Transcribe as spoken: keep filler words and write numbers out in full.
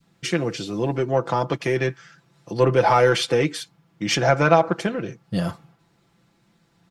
which is a little bit more complicated, a little bit higher stakes, you should have that opportunity. Yeah.